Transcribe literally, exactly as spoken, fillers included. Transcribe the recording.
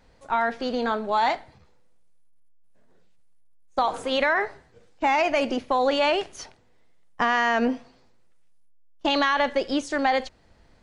are feeding on what? Salt cedar. Okay, they defoliate. Um, came out of the eastern Mediterranean.